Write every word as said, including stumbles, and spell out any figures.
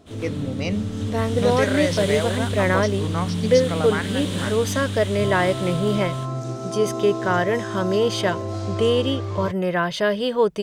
aquest moment no té Bangalore में res a परिवहन veure amb els प्रणाली pronòstics que बिल्कुल l'Havana भी han donat. भरोसा करने लायक नहीं है, जिसके कारण हमेशा देरी और निराशा ही होती